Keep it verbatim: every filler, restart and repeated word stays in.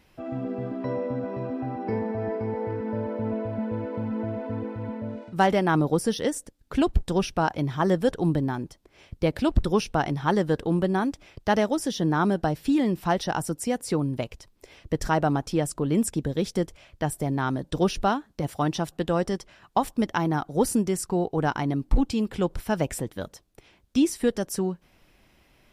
Weil der Name russisch ist, Klub Druschba in Halle wird umbenannt. Der Klub Druschba in Halle wird umbenannt, da der russische Name bei vielen falsche Assoziationen weckt. Betreiber Matthias Golinski berichtet, dass der Name Druschba, der Freundschaft bedeutet, oft mit einer Russendisco oder einem Putin-Club verwechselt wird. Dies führt dazu,